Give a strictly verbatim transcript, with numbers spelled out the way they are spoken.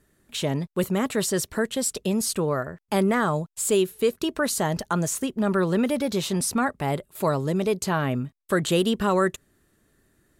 with mattresses purchased in-store. And now, save fifty percent on the Sleep Number limited edition smart bed for a limited time. For J D Power